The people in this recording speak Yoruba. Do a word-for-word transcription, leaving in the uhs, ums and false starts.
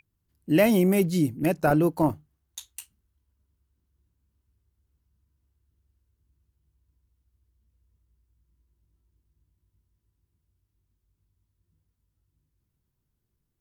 lẹ́yìn méjì mẹ́ta ló kàn.